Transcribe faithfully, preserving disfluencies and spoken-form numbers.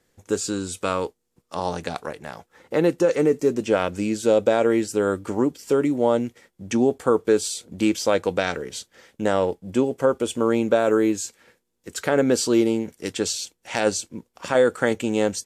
This is about all I got right now. And it, and it did the job. These uh, batteries, they're Group thirty-one dual-purpose deep cycle batteries. Now, dual-purpose marine batteries, it's kind of misleading. It just has higher cranking amps,